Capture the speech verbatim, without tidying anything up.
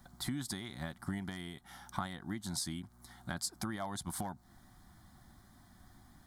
Tuesday at Green Bay Hyatt Regency. That's three hours before